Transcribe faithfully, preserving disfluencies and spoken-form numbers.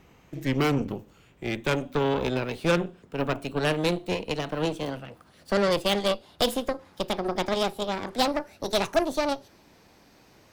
Estimando eh, tanto en la región, pero particularmente en la provincia del Ranco. Solo desearle éxito, que esta convocatoria siga ampliando y que las condiciones